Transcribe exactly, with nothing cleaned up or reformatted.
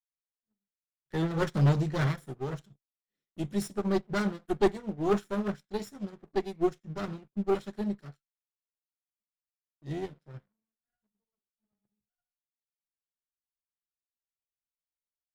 Eu não gosto não, de garrafa eu gosto. E principalmente Danone. Eu peguei um gosto, faz umas três semanas que eu peguei gosto de Danone com bolacha creme de casca. Eita.